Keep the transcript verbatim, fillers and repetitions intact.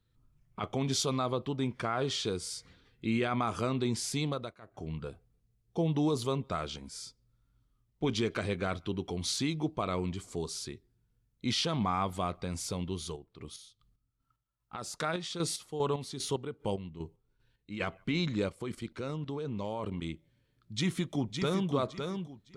Acondicionava tudo em caixas e ia amarrando em cima da cacunda, com duas vantagens. Podia carregar tudo consigo para onde fosse e chamava a atenção dos outros. As caixas foram se sobrepondo e a pilha foi ficando enorme, dificultando a tanto